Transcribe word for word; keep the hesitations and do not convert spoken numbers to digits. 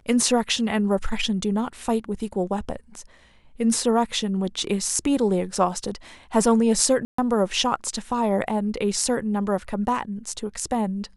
Insurrection and repression do not fight with equal weapons. Insurrection, which is speedily exhausted, has only a certain number of shots to fire and a certain number of combatants to expend.